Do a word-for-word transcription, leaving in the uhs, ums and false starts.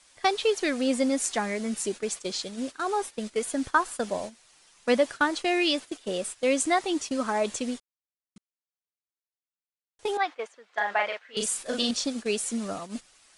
Countries where reason is stronger than superstition, we almost think this impossible. Where the contrary is the case, there is nothing too hard to be. Something like this was done by the priests of ancient Greece and Rome,